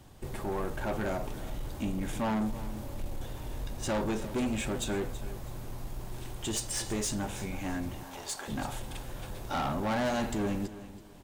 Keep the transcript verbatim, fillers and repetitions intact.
or covered up in your phone. So with being a short sword, just space enough for your hand is good enough. Uh, what I like doing